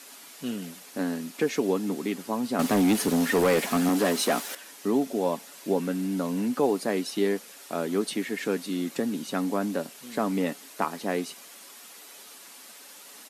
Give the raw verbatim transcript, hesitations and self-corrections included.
嗯嗯，这是我努力的方向。但与此同时，我也常常在想，如果我们能够在一些呃，尤其是设计真理相关的上面打下一些